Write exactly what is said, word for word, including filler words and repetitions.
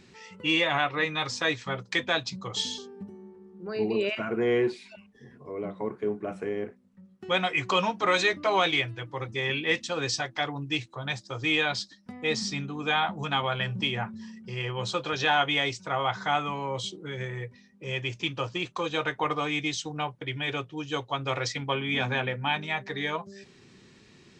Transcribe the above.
y a Reiner Seifert. ¿Qué tal, chicos? Muy, Muy bien. Buenas tardes. Hola, Jorge, un placer. Bueno, y con un proyecto valiente, porque el hecho de sacar un disco en estos días es sin duda una valentía. Eh, vosotros ya habíais trabajado eh, eh, distintos discos. Yo recuerdo, Iris, uno primero tuyo cuando recién volvías de Alemania, creo.